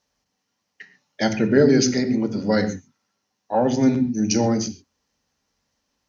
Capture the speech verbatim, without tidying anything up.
After barely escaping with his life, Arslan rejoins